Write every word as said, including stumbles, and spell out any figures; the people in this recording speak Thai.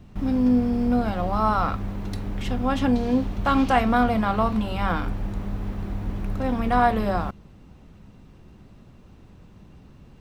มันเหนื่อยแล้วว่าฉันว่าฉันตั้งใจมากเลยนะรอบนี้อ่ะก็ยังไม่ได้เลยอ่ะ